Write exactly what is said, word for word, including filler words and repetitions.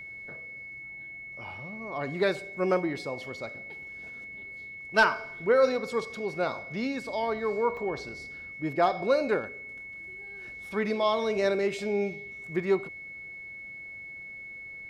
Oh, all right, you guys remember yourselves for a second. Now, where are the open source tools now? These are your workhorses. We've got Blender, three D modeling, animation, video.